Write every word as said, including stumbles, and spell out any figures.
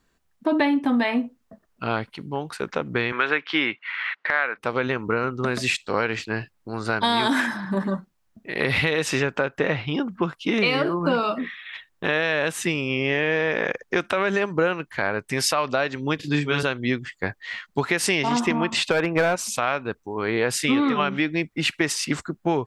Tô bem também. Ah, que bom que você tá bem. Mas é que, cara, tava lembrando umas histórias, né? Uns amigos. Ah, É, você já tá até rindo, porque eu eu, hein? tô. É, assim, é, eu tava lembrando, cara. Tenho saudade muito dos meus amigos, cara. Porque, assim, a gente tem muita Aham. história engraçada, pô. E, assim, eu tenho um Hum, amigo em específico, pô.